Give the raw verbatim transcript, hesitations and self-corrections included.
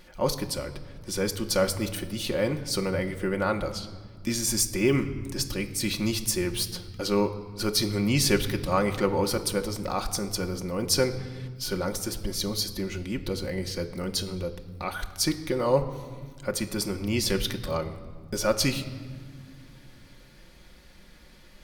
ausgezahlt. Das heißt, du zahlst nicht für dich ein, sondern eigentlich für wen anders. Dieses System, das trägt sich nicht selbst. Also es hat sich noch nie selbst getragen. Ich glaube, außer zweitausendachtzehn, zweitausendneunzehn, solange es das Pensionssystem schon gibt, also eigentlich seit neunzehnhundertachtzig genau, hat sich das noch nie selbst getragen. Es hat sich